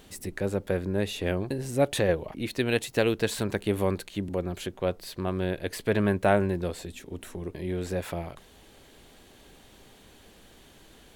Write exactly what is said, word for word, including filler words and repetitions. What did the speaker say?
styka zapewne się zaczęła. I w tym recitalu też są takie wątki, bo na przykład mamy eksperymentalny dosyć utwór Józefa.